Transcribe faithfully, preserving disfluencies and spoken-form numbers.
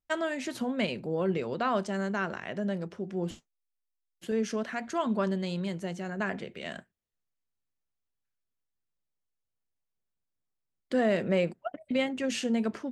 相当于是从美国流到加拿大来的那个瀑布，所以说它壮观的那一面在加拿大这边。对，美国那边就是那个瀑